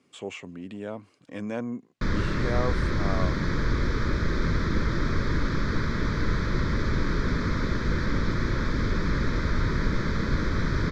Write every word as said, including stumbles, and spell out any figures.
social media. And then we have um,